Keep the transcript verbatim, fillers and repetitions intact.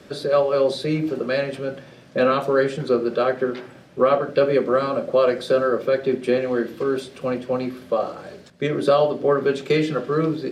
L L C for the management and operations of the Doctor Robert W. Brown Aquatic Center effective January first, twenty twenty-five. Be it resolved, the Board of Education approves the